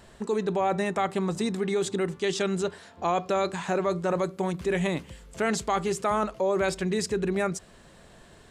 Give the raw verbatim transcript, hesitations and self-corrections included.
को भी दबा दें ताकि मज़ीद वीडियोस की नोटिफिकेशंस आप तक हर वक्त दर वक्त पहुँचती रहें। फ्रेंड्स, पाकिस्तान और वेस्ट इंडीज़ के दरमियान